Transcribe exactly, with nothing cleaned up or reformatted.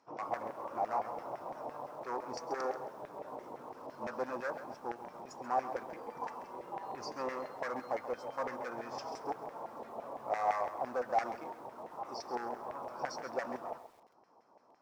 माना हो तो इसको मद्देनजर इसको इस्तेमाल करके इसमें फॉरेन फाइटर्स फॉरेन टेररिस्ट को अंदर डाल के इसको खासकर जाने